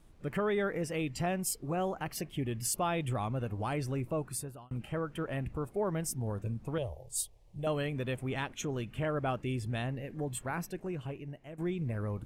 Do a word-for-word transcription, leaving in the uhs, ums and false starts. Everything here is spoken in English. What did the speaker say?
The Courier is a tense, well-executed spy drama that wisely focuses on character and performance more than thrills, knowing that if we actually care about these men, it will drastically heighten every narrowed